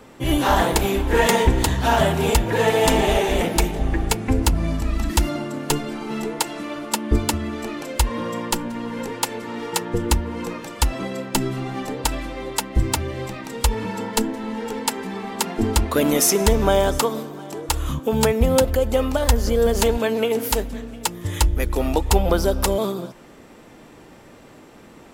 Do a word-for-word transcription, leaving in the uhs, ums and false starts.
Kwenye sinema yako umeniweka jambazi, lazima nife. Mekumbukumbu zako